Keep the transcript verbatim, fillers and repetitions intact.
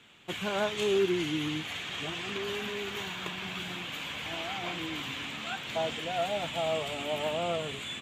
थावरी पगला हवा